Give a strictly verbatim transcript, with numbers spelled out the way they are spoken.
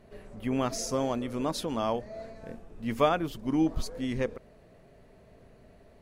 de uma ação a nível nacional, de vários grupos que representam